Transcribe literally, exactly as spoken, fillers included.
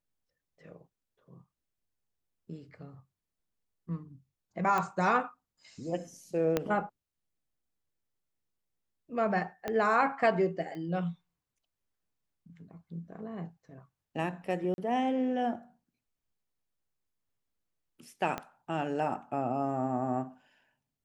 otto. Ica. Mm. E basta? Yes, sir. Va- vabbè, la H di hotel. La quinta lettera. L'H di hotel sta alla uh,